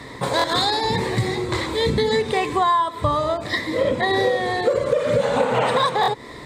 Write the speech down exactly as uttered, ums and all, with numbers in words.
Che guapo!